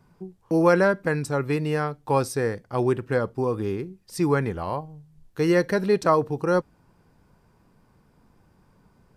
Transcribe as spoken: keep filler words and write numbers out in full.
Owala Pennsylvania cause a with play a poor gay, see when you law. Kaya Catholic Tau Pukra